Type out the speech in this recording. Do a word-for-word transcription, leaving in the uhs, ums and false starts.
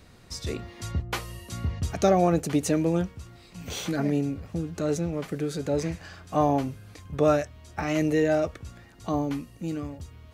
Straight. I thought I wanted to be Timbaland. I mean, who doesn't? What producer doesn't? Um, but I ended up, um, you know,